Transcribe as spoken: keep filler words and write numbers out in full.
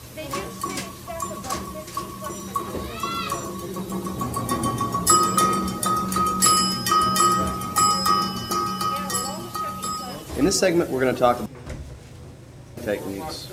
They just finished up about fifteen, twenty minutes ago. In this segment, we're going to talk about techniques.